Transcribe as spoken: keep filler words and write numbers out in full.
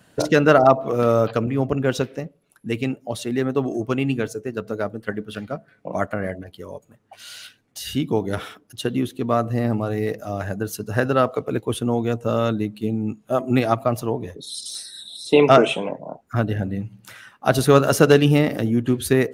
इसके अंदर आप कंपनी ओपन कर सकते हैं, लेकिन ऑस्ट्रेलिया में तो वो ओपन ही नहीं कर सकते जब तक आपने थर्टी परसेंट का पार्टनर ऐड ना किया हो आपने। ठीक हो गया। अच्छा जी, उसके बाद है हमारे हैदर से। तो हैदर आपका पहले क्वेश्चन हो गया था, लेकिन आ, नहीं आपका आंसर हो गया, सेम क्वेश्चन है। हाँ जी हाँ जी। अच्छा, उसके बाद असद अली हैं यूट्यूब से।